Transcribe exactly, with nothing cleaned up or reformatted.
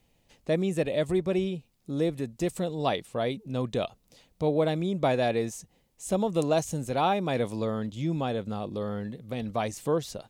That means that everybody lived a different life, right? No duh. But what I mean by that is some of the lessons that I might have learned, you might have not learned, and vice versa.